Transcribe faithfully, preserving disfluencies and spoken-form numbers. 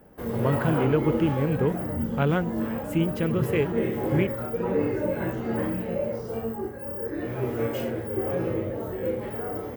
ᱵᱟᱝᱠᱷᱟᱱ ᱞᱤᱞᱚᱵᱚᱛᱤ ᱢᱮᱢ ᱫᱚ ᱟᱞᱟᱝ ᱥᱤᱧ ᱪᱟᱸᱫᱚ ᱥᱮ ᱢᱤᱫ